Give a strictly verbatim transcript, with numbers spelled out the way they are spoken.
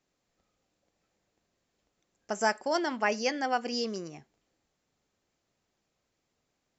по законам военного времени